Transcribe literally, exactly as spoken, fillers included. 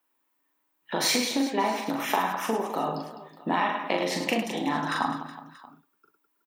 Racisme blijft nog vaak voorkomen, maar er is een kentering aan de gang.